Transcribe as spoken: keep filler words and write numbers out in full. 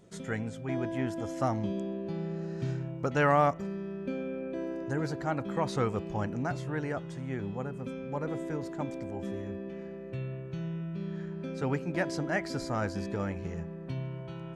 strings, we would use the thumb. But there are, there is a kind of crossover point, and that's really up to you, whatever, whatever feels comfortable for you. So we can get some exercises going here.